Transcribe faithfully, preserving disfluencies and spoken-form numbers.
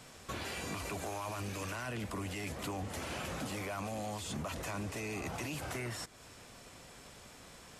Nos tocó abandonar el proyecto, llegamos bastante tristes.